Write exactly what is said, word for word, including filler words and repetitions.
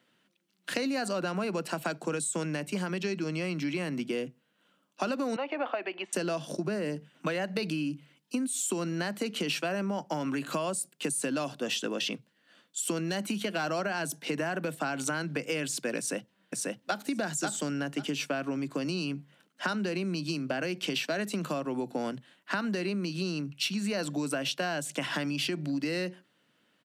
خیلی از آدمای با تفکر سنتی همه جای دنیا اینجوری ان دیگه. حالا به اونا که بخوای بگی سلاح خوبه، باید بگی این سنت کشور ما آمریکاست که سلاح داشته باشیم. سنتی که قرار از پدر به فرزند به ارث برسه. وقتی بحث سنت کشور رو میکنیم، هم داریم میگیم برای کشورت این کار رو بکن، هم داریم میگیم چیزی از گذشته است که همیشه بوده